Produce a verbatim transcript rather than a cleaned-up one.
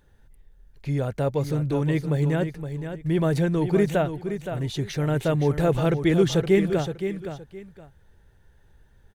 की आतापासून दोन एक महिन्यात मी माझ्या नोकरीचा आणि शिक्षणाचा मोठा भार पेलू शकेन का?